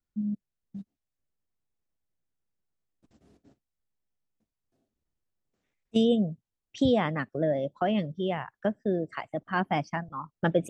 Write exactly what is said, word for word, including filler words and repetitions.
อืมจริงพี่อะหนักเลยเพราะอย่างพี่อะก็คือขายเสื้อผ้าแฟชั่นเนาะมันเป็น